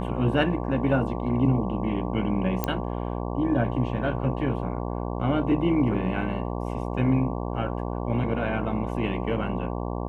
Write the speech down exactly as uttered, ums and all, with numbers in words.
özellikle birazcık ilgin olduğu bir bölümdeysen illaki bir şeyler katıyor sana. Ama dediğim gibi yani sistemin artık ona göre ayarlanması gerekiyor bence.